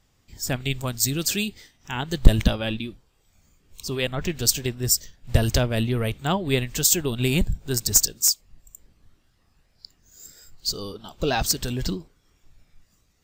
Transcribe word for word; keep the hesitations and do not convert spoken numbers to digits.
seventeen point zero three and the delta value. So we are not interested in this delta value right now. We are interested only in this distance. So now collapse it a little.